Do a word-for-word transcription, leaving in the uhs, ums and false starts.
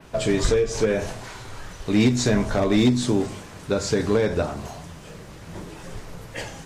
Braćo i sestre, licem ka licu da se gledamo.